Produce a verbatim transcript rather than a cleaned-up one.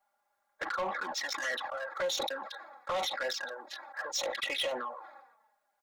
The conference is led by a President, Vice President, and Secretary General.